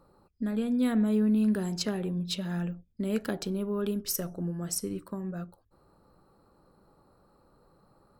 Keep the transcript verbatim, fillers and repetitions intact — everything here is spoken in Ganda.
Nalya nnyo amayuuni nga nkyali mu kyalo naye kati ne bw'olimpisa ku mumwa sirikombako.